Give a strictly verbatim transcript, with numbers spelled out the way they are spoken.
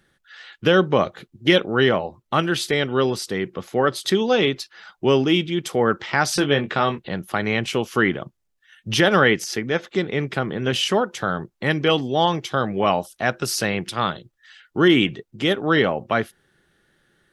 Their book, Get Real, Understand Real Estate Before It's Too Late, will lead you toward passive income and financial freedom. Generate significant income in the short term and build long-term wealth at the same time. Read Get Real by